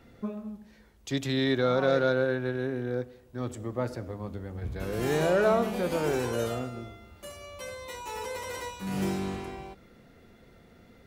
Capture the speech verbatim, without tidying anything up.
Non, tu peux pas simplement te permettre.